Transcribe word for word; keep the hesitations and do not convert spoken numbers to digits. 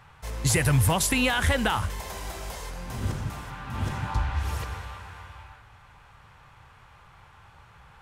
Zet hem vast in je agenda.